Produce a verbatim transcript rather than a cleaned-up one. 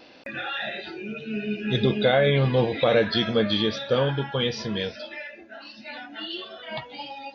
Educar em um novo paradigma de gestão do conhecimento.